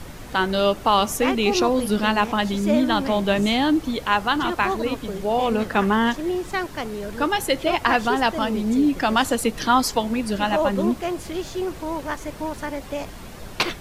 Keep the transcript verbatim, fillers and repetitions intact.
T'en as passé des choses durant la pandémie dans ton domaine, puis avant d'en parler, puis de voir là, comment comment c'était avant la pandémie, comment ça s'est transformé durant la pandémie.